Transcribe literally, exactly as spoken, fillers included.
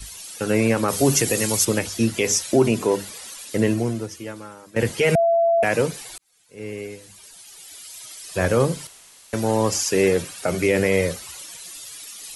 En el idioma mapuche tenemos un ají que es único en el mundo, se llama merquén, claro. Eh, claro. Tenemos eh, también... Eh,